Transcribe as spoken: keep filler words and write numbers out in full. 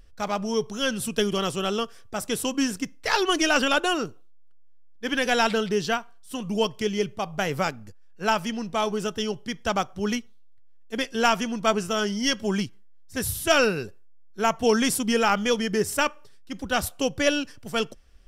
capable de reprendre sous territoire national là parce que son business qui tellement de l'argent là-dedans. Depuis que là-dedans déjà, son drogue que lié le pape bay vague. La vie moun pas représenter un pipe tabac pour lui. Eh bien la vie moun pas représenter rien pour lui. C'est seul la police ou bien l'armée ou bien B S A P qui pour stopper pour faire